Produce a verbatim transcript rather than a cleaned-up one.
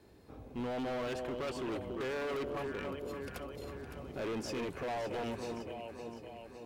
Normal ice compressor was barely pumping. I didn't see any problems.